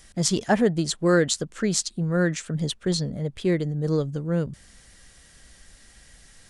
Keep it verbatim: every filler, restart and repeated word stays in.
As he uttered these words, the priest emerged from his prison and appeared in the middle of the room.